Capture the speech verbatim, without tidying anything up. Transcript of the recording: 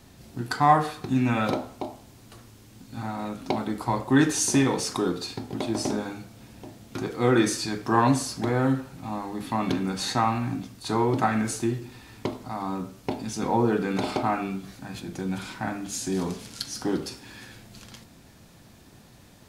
We carve in a uh, what do you call Great Seal script, which is uh, the earliest bronze ware uh, we found in the Shang and Zhou dynasty. Uh, it's older than the Han, actually than the Han seal script.